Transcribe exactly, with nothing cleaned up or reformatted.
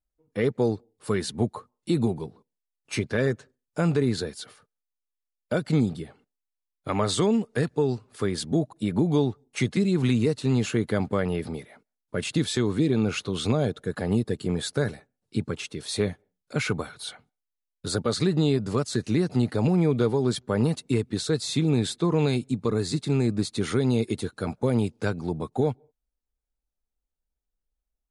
Apple, Facebook и Google. Читает Андрей Зайцев. О книге. Amazon, Apple, Facebook и Google — четыре влиятельнейшие компании в мире. Почти все уверены, что знают, как они такими стали, и почти все ошибаются. За последние двадцать лет никому не удавалось понять и описать сильные стороны и поразительные достижения этих компаний так глубоко,